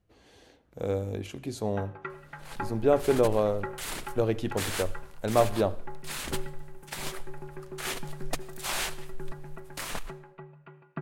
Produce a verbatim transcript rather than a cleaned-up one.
Euh, et je trouve qu'ils sont, ils ont bien fait leur, euh, leur équipe en tout cas. Elle marche bien.